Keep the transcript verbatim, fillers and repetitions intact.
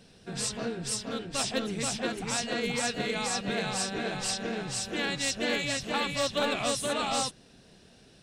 طحت هشت علي ذيابه، اثنين يدي تحفظ العصاب.